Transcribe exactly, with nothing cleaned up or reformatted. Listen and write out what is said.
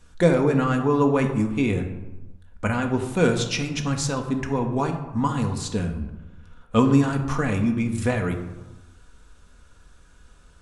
Go, and I will await you here. But I will first change myself into a white milestone. Only I pray you be very